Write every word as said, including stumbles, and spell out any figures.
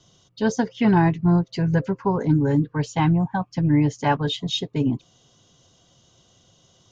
Joseph Cunard moved to Liverpool, England, where Samuel helped him re-establish his shipping industry.